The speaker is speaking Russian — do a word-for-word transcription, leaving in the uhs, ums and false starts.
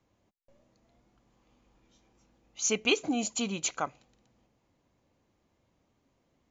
все песни истеричка